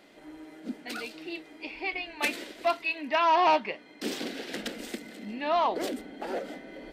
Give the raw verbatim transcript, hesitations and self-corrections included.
And they keep hitting my fucking dog! No!